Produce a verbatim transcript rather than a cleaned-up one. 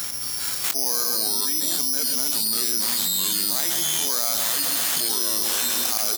for recommitment is right for us to uh,